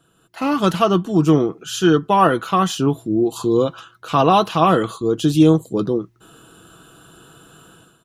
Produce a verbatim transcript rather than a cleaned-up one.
它和它的部众是巴尔喀什湖和卡拉塔尔河之间活动。